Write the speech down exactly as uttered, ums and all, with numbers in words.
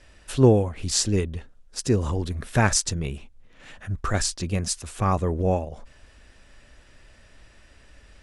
Floor he slid, still holding fast to me, and pressed against the farther wall.